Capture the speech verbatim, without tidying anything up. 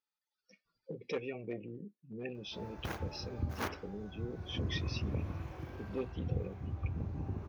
Octavien Belu mène son équipe à cinq titres mondiaux successifs et deux titres olympiques.